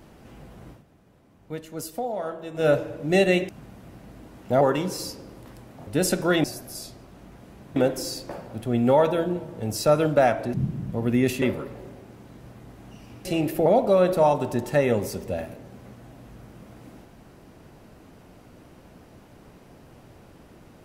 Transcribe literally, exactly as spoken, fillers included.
which was formed in the mid eighteen forties. Disagreements between Northern and Southern Baptists over the issue of slavery. I won't go into all the details of that.